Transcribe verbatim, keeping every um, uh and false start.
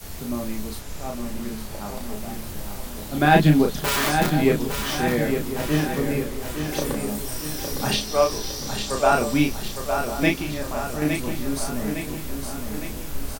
testimony was probably really powerful. Imagine what imagine be able to share. I didn't believe it. I didn't believe it. I struggled. I for about a week. For about a week. Making it my friends were hallucinating.